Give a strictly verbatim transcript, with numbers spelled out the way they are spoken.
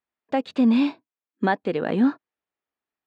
また来てね。待ってるわよ。